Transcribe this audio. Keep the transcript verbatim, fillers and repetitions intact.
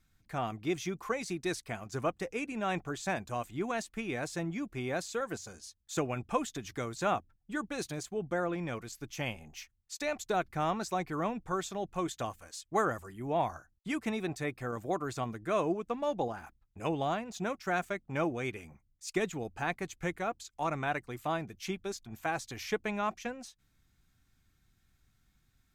com gives you crazy discounts of up to eighty-nine percent off U S P S and U P S services. So when postage goes up, your business will barely notice the change. Stamps dot com is like your own personal post office, wherever you are. You can even take care of orders on the go with the mobile app. No lines, no traffic, no waiting. Schedule package pickups, automatically find the cheapest and fastest shipping options.